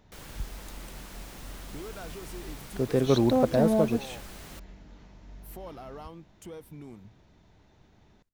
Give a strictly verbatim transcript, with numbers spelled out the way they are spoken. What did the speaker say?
तो तेरे को रूट पता है उसका कुछ?